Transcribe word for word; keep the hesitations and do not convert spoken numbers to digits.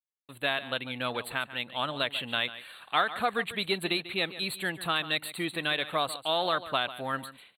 of that, letting you know what's happening on election night. Our coverage begins at eight p m Eastern Time next Tuesday night across all our platforms.